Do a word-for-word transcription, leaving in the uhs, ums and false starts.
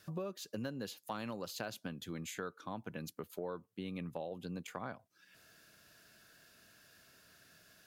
books, and then this final assessment to ensure competence before being involved in the trial.